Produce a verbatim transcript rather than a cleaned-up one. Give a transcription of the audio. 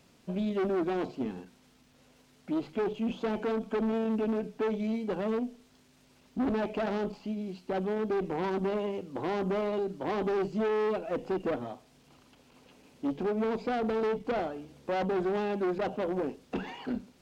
Ville et nos anciens, puisque sur cinquante communes de notre pays, Dre, il y en a quarante-six qui avons des brandais, brandelles, brandesières, et cetera. Ils trouveront ça dans les tailles, pas besoin de zapparouer.